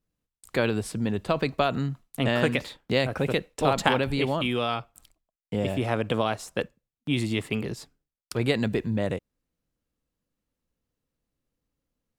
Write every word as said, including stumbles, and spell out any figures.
go to the submitted topic button and, and click it. Yeah, That's click the, it. Type whatever you if want. You are, yeah. If you have a device that uses your fingers. We're getting a bit meta.